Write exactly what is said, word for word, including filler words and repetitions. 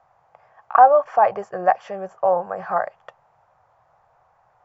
I will fight this election with all my heart.